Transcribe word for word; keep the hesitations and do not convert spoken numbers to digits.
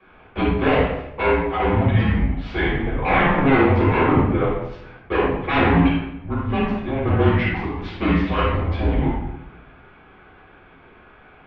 The death of Parvati Singh and unknown to other deaths that followed were fixed in the matrix of the space-time continuum.